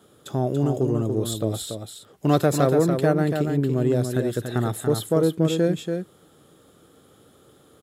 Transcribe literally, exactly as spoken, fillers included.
طاعون قرون وسطاست. اونا تصور میکردن که این بیماری از طریق تنفس وارد میشه